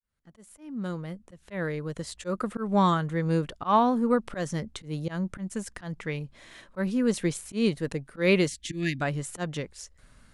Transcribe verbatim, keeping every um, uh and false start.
At the same moment, the fairy, with a stroke of her wand, removed all who were present to the young prince's country, where he was received with the greatest joy by his subjects.